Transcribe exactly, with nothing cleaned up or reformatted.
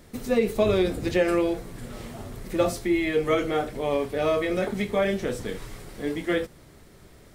If they follow the general philosophy and roadmap of L L V M, that could be quite interesting. It'd be great.